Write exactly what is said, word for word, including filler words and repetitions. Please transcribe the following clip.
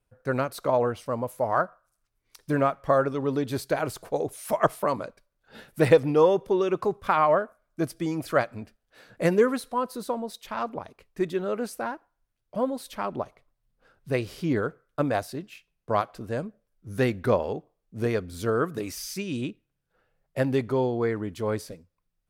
They're not scholars from afar. They're not part of the religious status quo, far from it. They have no political power that's being threatened. And their response is almost childlike. Did you notice that? Almost childlike. They hear a message brought to them. They go, they observe, they see, and they go away rejoicing.